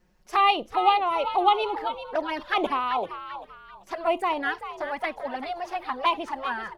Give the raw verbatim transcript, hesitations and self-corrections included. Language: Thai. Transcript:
ใช่เพราะว่าอะไรเพราะว่านี่มันคือโรงแรมห้าดาวฉันไว้ใจนะฉันไว้ใจคุณแล้วนี่ไม่ใช่ครั้งแรกที่ฉันมา